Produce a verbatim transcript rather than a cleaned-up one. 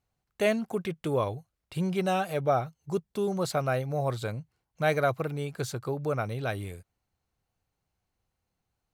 तेनकुटिट्टुआव धींगिना एबा गुट्टू मोसानाय महरजों नायग्राफोरनि गोसोखौ बोनानै लायो।